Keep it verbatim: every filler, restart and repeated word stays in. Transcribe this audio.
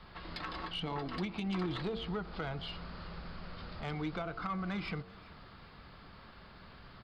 So we can use this rip fence, and we got a combination